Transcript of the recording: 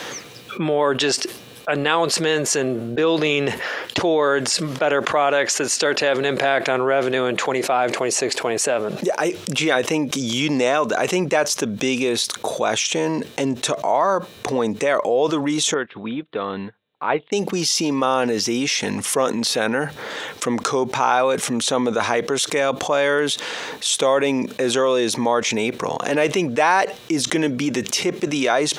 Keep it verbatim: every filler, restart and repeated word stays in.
more just announcements and building towards better products that start to have an impact on revenue in twenty-five, twenty-six, twenty-seven? Yeah, I, gee, I think you nailed it. I think that's the biggest question. And to our point there, all the research we've done, I think we see monetization front and center from Copilot, from some of the hyperscale players, starting as early as March and April. And I think that is going to be the tip of the iceberg